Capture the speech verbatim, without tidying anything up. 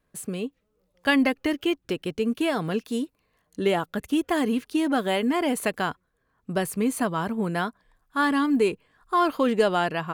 بس میں کنڈکٹر کے ٹکٹنگ کے عمل کی لیاقت کی تعریف کیے بغیر نہ رہ سکا۔ بس میں سوار ہونا آرام دہ اور خوشگوار رہا۔